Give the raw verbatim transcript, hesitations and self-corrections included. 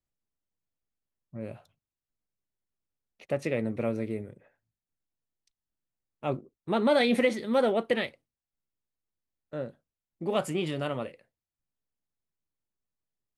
あれだ。桁違いのブラウザゲーム。あ、ま、まだインフレし、まだ終わってない。うん。ごがつにじゅうしちまで。